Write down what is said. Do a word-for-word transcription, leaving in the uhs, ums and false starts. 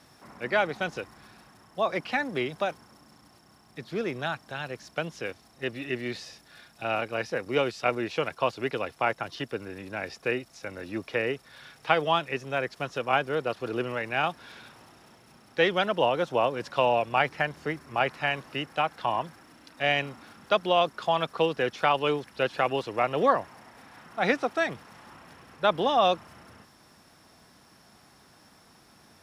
They're gotta be expensive. Well, it can be, but it's really not that expensive. If you, if you uh, like I said, we always have shown that Costa Rica is like five times cheaper than the United States and the U K. Taiwan isn't that expensive either. That's where they're living right now. They run a blog as well. It's called my tan feet my tan feet dot com, and the blog chronicles their travels, their travels around the world. Now, here's the thing. That blog